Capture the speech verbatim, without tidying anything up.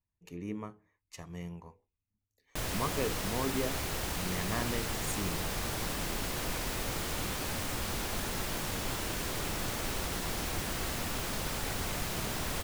kilima cha Mengo. Mwaka elfu moja mia nane tisini